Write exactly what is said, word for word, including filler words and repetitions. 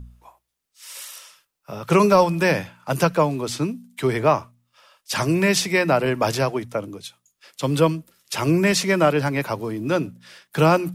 그런 가운데 안타까운 것은 교회가 장례식의 날을 맞이하고 있다는 거죠. 점점 장례식의 날을 향해 가고 있는 그러한